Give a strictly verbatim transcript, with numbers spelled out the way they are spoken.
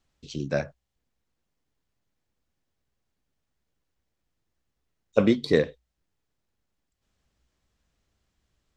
şekilde. Tabii ki.